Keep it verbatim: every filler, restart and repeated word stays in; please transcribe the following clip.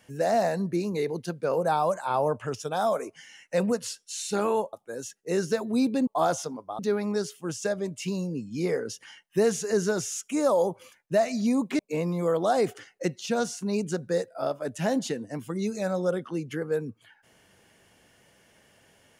then being able to build out our personality. And what's so about this is that we've been awesome about doing this for seventeen years. This is a skill that you can in your life. It just needs a bit of attention. And for you analytically driven